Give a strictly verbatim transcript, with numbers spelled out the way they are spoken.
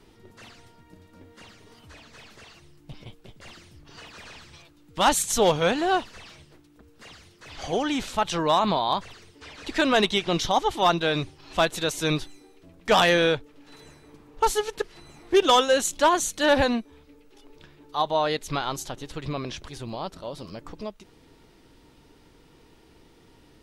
Was zur Hölle? Holy Fudgerama? Die können meine Gegner in Schafe verwandeln, falls sie das sind. Geil! Was, wie lol ist das denn? Aber jetzt mal ernsthaft, jetzt hol ich mal meinen Sprisomat raus und mal gucken, ob die...